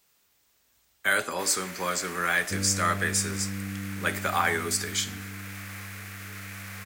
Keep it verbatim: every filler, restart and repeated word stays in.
Earth also employs a variety of star bases, like the Io station.